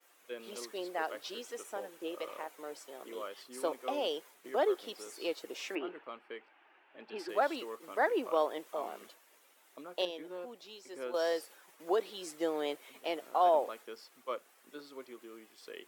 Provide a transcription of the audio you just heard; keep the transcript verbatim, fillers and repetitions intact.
then he screamed out, Jesus, son of David, uh, have mercy on me. So, so A, Buddy keeps his ear to the street. And he's very, very well informed um, in who Jesus was, what he's doing, and uh, all. I don't like this, but this is what you'll do. You just say,